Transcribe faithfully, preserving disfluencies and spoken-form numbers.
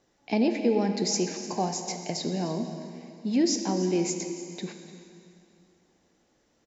And if you want to save cost as well, use our list to